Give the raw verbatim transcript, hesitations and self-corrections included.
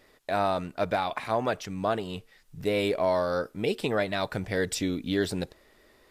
um, about how much money they are making right now compared to years in the